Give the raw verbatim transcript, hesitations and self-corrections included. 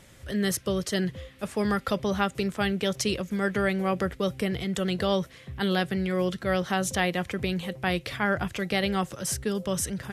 In this bulletin, a former couple have been found guilty of murdering Robert Wilkin in Donegal. An eleven-year-old girl has died after being hit by a car after getting off a school bus in